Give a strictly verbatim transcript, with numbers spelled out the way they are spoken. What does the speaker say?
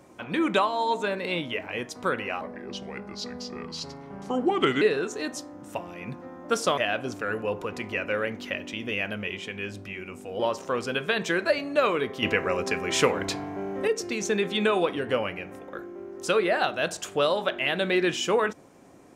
New dolls, and uh, yeah, it's pretty obvious why this exists. For what it is, it's fine. The song they have is very well put together and catchy, the animation is beautiful. Lost Frozen Adventure, they know to keep it relatively short. It's decent if you know what you're going in for. So yeah, that's twelve animated shorts.